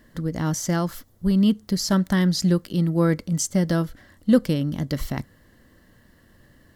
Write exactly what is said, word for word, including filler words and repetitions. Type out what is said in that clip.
with ourselves, we need to sometimes look inward instead of looking at the fact.